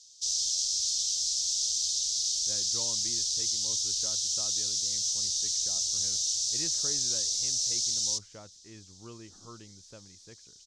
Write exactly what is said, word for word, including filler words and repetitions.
that Joel Embiid is taking most of the shots. You saw it the other game, twenty-six shots for him. It is crazy that him taking the most shots is really hurting the seventy-sixers.